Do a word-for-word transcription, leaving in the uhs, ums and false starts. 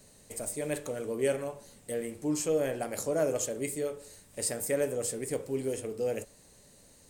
administraciones, con el gobierno, el impulso en la mejora de los servicios esenciales, de los servicios públicos y sobre todo del Estado.